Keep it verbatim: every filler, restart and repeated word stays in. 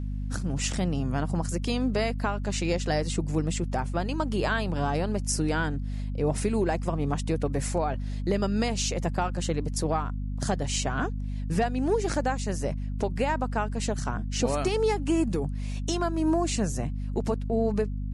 אנחנו שכנים, ואנחנו מחזיקים בקרקע שיש לה איזשהו גבול משותף, ואני מגיעה עם רעיון מצוין, או אפילו אולי כבר מימשתי אותו בפועל, לממש את הקרקע שלי בצורה חדשה, והמימוש החדש הזה פוגע בקרקע שלך. שופטים יגידו, אם המימוש הזה הוא, פות... הוא